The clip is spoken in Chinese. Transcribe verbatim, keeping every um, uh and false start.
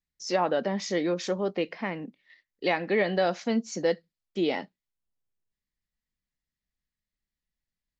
需要的，但是有时候得看两个人的分歧的点。